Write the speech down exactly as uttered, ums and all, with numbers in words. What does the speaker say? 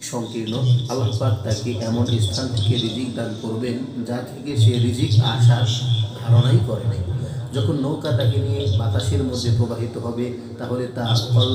সংকীর্ণ। আল্লাহ পাক তাকে এমন স্থান থেকে রিজিক দান করবেন যা থেকে সে রিজিক আসার ধারণাই করে নাই। যখন নৌকা তাকে নিয়ে বাতাসের মধ্যে প্রবাহিত হবে তাহলে তা